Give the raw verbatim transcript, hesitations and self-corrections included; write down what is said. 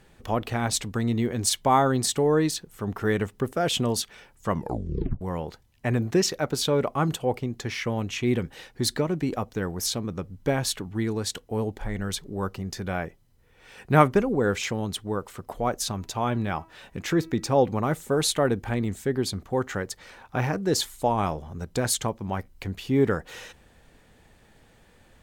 podcast bringing you inspiring stories from creative professionals from around the world. And in this episode, I'm talking to Sean Cheetham, who's got to be up there with some of the best realist oil painters working today. Now, I've been aware of Sean's work for quite some time now, and truth be told, when I first started painting figures and portraits, I had this file on the desktop of my computer.